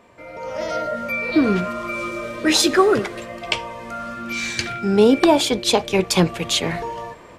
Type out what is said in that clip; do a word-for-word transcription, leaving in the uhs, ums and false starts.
Hmm. Where's she going? Maybe I should check your temperature.